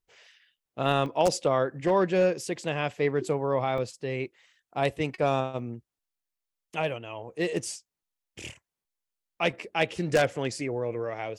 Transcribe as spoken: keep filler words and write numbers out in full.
Um, I'll start. Georgia, six and a half favorites over Ohio State. I think, um, I don't know. It, it's, I, I can definitely see a world where Ohio,